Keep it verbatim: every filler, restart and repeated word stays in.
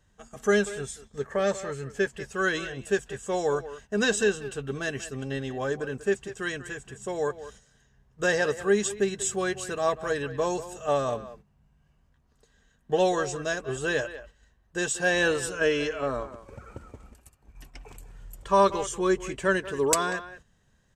For instance, the Chryslers in fifty-three and fifty-four, and this isn't to diminish them in any way, but in fifty-three and fifty-four, they had a three-speed switch that operated both uh, blowers, and that was it. This has a uh, toggle switch. You turn it to the right,